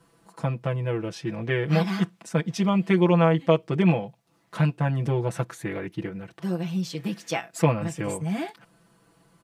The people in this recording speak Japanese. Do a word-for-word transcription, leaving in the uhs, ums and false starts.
簡単になるらしいので、もうその一番手頃な iPad でも簡単に動画作成ができるようになると。動画編集できちゃう。そうなんですよ。わけですね。